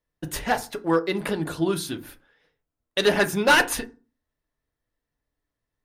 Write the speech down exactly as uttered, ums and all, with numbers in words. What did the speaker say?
The tests were inconclusive, and it has not